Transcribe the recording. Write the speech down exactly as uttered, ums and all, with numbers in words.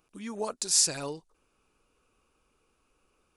Do you want to sell?